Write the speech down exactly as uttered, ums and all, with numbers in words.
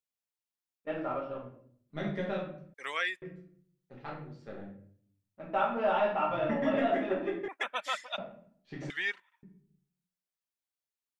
كانت على شر. من كتب رواية الحرب والسلام؟ انت عم عيل تعبان والله، ايه الاسئله دي؟ شكسبير.